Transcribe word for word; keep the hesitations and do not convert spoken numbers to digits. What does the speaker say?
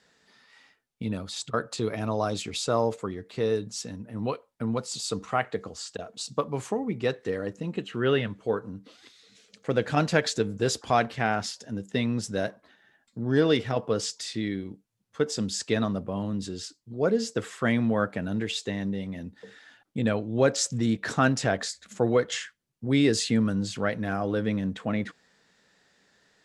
you know, start to analyze yourself or your kids, and, and what, and what's some practical steps. But before we get there, I think it's really important for the context of this podcast and the things that really help us to put some skin on the bones is, what is the framework and understanding, and, you know, what's the context for which we as humans right now living in twenty twenty